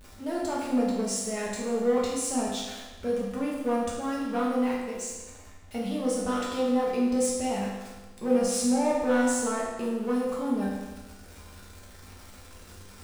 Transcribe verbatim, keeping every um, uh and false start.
No document was there to reward his search but the brief one twined round the necklace, and he was about giving up in despair when a small brass light in one corner